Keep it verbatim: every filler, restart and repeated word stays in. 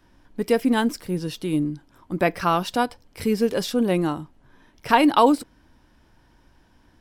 mit der Finanzkrise stehen. Und bei Karstadt kriselt es schon länger. Kein Aus-